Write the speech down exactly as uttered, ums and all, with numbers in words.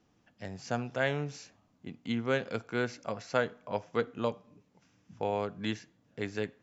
and sometimes it even occurs outside of wedlock for this exact